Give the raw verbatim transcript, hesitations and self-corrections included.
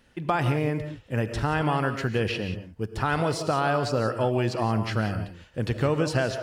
by hand in a time-honored tradition with timeless styles that are always on trend. And Tecovas has